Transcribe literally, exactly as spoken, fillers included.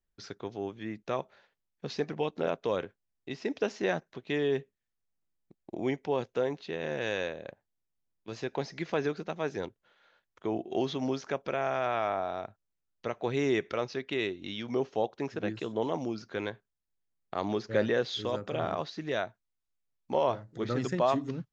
música que eu vou ouvir e tal, eu sempre boto no aleatório. E sempre dá certo, porque o importante é você conseguir fazer o que você tá fazendo. Porque eu ouço música pra, pra correr, pra não sei o quê. E o meu foco tem que ser naquilo, Isso. não na música, né? A música ali É, é só pra exatamente. auxiliar. Bom, ó, É, vou dar um gostei do incentivo, papo. né?